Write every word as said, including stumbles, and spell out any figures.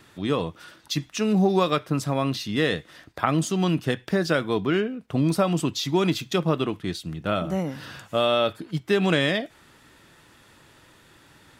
고요. 집중호우와 같은 상황 시에 방수문 개폐 작업을 동사무소 직원이 직접 하도록 되어 있습니다. 네. 아, 이 때문에